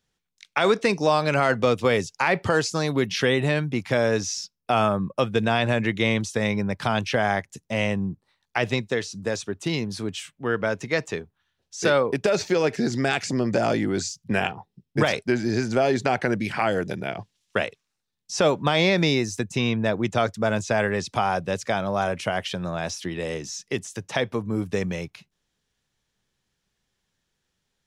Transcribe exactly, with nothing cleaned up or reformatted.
I would think long and hard both ways. I personally would trade him because um, of the nine hundred games staying in the contract. And I think there's some desperate teams, which we're about to get to. So it, it does feel like his maximum value is now. It's, right. His value is not going to be higher than now. Right. So Miami is the team that we talked about on Saturday's pod that's gotten a lot of traction in the last three days. It's the type of move they make.